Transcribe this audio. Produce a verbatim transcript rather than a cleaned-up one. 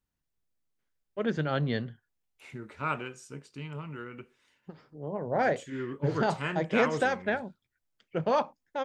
What is an onion? You got it, sixteen hundred. All right. To over ten thousand. I can't stop now. Oh,